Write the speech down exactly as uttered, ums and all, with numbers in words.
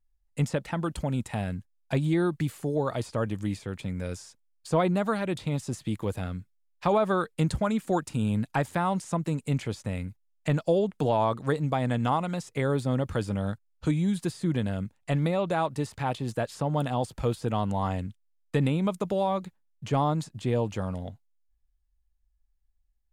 in September twenty ten, a year before I started researching this, so I never had a chance to speak with him. However, in twenty fourteen, I found something interesting, an old blog written by an anonymous Arizona prisoner who used a pseudonym and mailed out dispatches that someone else posted online. The name of the blog? John's Jail Journal.